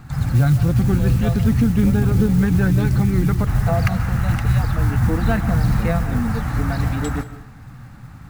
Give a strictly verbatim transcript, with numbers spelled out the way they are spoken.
Yani protokol resmiyete döküldüğünde herhalde medyayla, kamuoyuyla... Sağdan soldan şey yapmayınca, soru derken onu şey yapmayınca, bizim hani birebir